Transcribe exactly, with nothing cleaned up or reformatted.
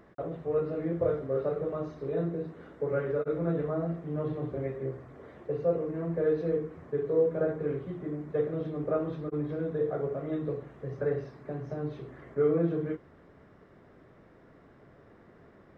por el servicio para conversar con más estudiantes o realizar alguna llamada y no se nos permitió. Esta reunión carece de todo carácter legítimo, ya que nos encontramos en condiciones de agotamiento, estrés, cansancio, luego de sufrir